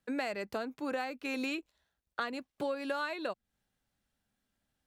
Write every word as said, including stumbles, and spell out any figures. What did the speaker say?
Marathon पुराय केली आनी पयलो आयलो.